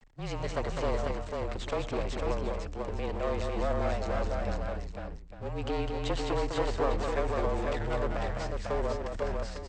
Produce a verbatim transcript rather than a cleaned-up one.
Using this like a flow, like a flow, constraint to it, it made a noise for one line, when we gave just the right sort of flow, we turned over, we turned our backs, and fold up our backs.